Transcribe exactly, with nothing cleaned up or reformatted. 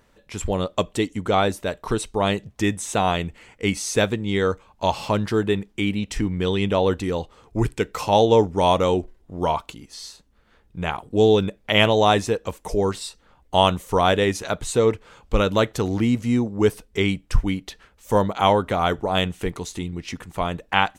Just want to update you guys that Kris Bryant did sign a seven-year, one hundred eighty-two million dollars deal with the Colorado Rockies. Now, we'll analyze it, of course, on Friday's episode, but I'd like to leave you with a tweet from our guy, Ryan Finkelstein, which you can find at